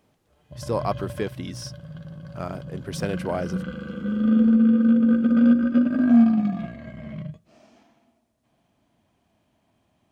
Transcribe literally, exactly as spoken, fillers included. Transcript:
Still upper fifties uh, in percentage-wise. Of